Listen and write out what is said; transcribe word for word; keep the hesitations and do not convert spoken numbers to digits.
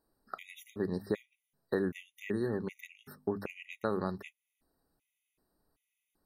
de iniciar el periodo de emisiones ultravioleta durante